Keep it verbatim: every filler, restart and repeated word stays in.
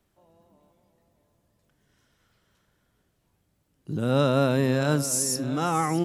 لا يسمعون